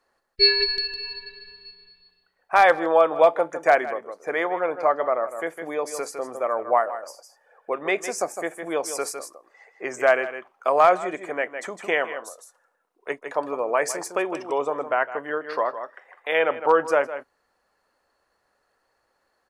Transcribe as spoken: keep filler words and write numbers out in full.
Hi everyone, welcome to Taddy Brothers. Today we're going to talk about our fifth wheel systems that are wireless. What makes this a fifth wheel system is that it allows you to connect two cameras. It comes with a license plate which goes on the back of your truck and a bird's eye